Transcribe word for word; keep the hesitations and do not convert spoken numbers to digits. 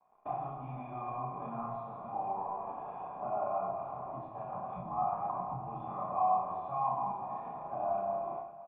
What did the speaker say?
Attimino an answer for uh, instead of my composer about the song. Uh,